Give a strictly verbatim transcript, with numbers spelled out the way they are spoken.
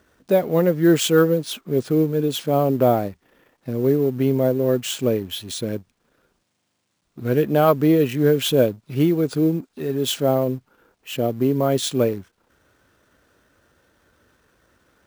that one of your servants with whom it is found die, and we will be my lord's slaves, he said. Let it now be as you have said. He with whom it is found shall be my slave.